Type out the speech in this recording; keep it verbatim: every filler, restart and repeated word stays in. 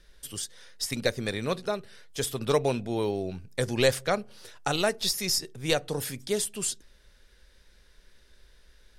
τους στην καθημερινότητα και στον τρόπο που εδουλεύκαν, αλλά και στις διατροφικές τους